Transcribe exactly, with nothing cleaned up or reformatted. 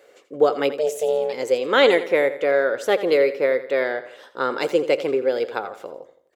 what might be seen as a minor character or secondary character, um, I think that can be really powerful.